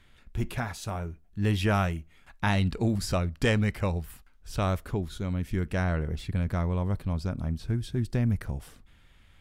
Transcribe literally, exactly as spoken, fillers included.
Picasso, Leger, and also Demikov. So, of course, I mean, if you're a gallerist, you're going to go, well, I recognise that name. Who's, who's Demikov?